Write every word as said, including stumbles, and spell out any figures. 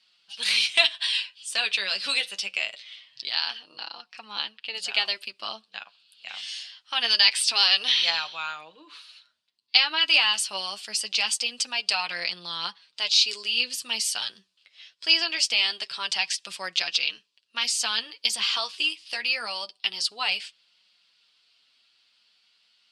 So true. Like, who gets a ticket? Yeah, no, come on. Get it no. together, people. No, yeah. On to the next one. Yeah, wow. Oof. Am I the asshole for suggesting to my daughter-in-law that she leaves my son? Please understand the context before judging. My son is a healthy thirty-year-old and his wife